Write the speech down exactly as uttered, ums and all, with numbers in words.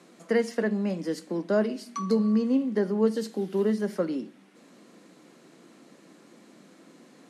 tres fragments escultòrics d'un mínim de dues escultures de felí.